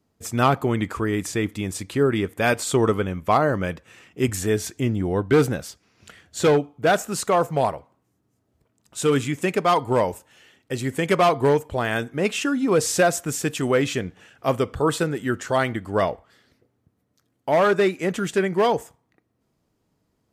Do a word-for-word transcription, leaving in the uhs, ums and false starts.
It's not going to create safety and security if that sort of an environment exists in your business. So that's the SCARF model. So as you think about growth, as you think about growth plan, make sure you assess the situation of the person that you're trying to grow. Are they interested in growth?